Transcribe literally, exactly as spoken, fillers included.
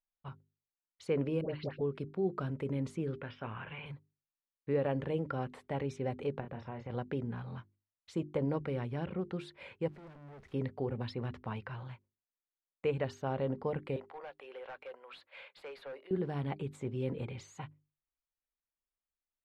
Sen vieressä kulki puukantinen silta saareen. Pyörän renkaat tärisivät epätasaisella pinnalla. Sitten nopea jarrutus ja muutkin kurvasivat paikalle. Tehdassaaren korkein punatiilirakennus seisoi ylväänä etsivien edessä.